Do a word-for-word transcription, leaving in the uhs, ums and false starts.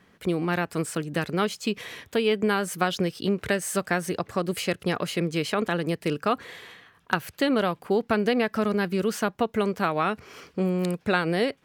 W dniu Maraton Solidarności. To jedna z ważnych imprez z okazji obchodów sierpnia osiemdziesiąt, ale nie tylko. A w tym roku pandemia koronawirusa poplątała mm, plany